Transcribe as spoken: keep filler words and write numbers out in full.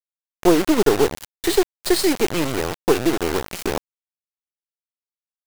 回路的问题，就是这是一个语言回路的问题哦。